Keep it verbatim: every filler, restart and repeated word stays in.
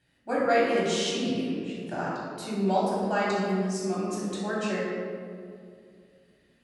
What right had she, she thought, to multiply to him his moments of torture?